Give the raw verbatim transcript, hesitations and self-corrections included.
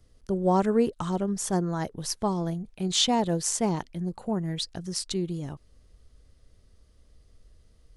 The watery autumn sunlight was falling, and shadows sat in the corners of the studio.